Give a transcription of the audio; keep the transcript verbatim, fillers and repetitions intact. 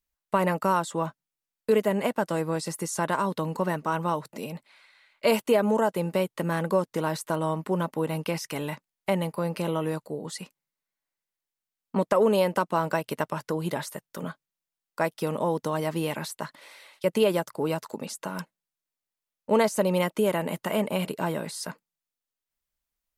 Painan kaasua. Yritän epätoivoisesti saada auton kovempaan vauhtiin. Ehtiä Muratin peittämään goottilaistaloon punapuiden keskelle, ennen kuin kello lyö kuusi. Mutta unien tapaan kaikki tapahtuu hidastettuna. Kaikki on outoa ja vierasta, ja tie jatkuu jatkumistaan. Unessani minä tiedän, että en ehdi ajoissa.